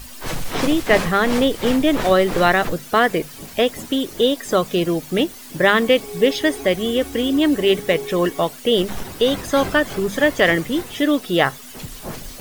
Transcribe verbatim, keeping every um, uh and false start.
श्री प्रधान ने Indian oil द्वारा उत्पादित एक्स पी एक सौ के रूप में ब्रांडेड विश्व स्तरीय प्रीमियम ग्रेड पेट्रोल ऑक्टेन एक सौ का दूसरा चरण भी शुरू किया।